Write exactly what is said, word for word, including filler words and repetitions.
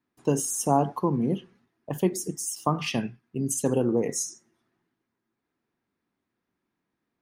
The sarcomere affects its function in several ways.